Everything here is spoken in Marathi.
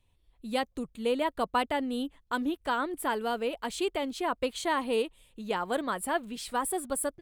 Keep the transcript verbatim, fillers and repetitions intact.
या तुटलेल्या कपाटांनी आम्ही काम चालवावे अशी त्यांची अपेक्षा आहे यावर माझा विश्वासच बसत नाही.